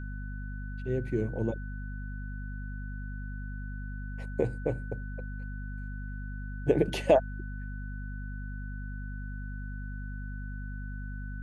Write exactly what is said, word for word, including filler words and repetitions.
Şey yapıyor olay. Demek ki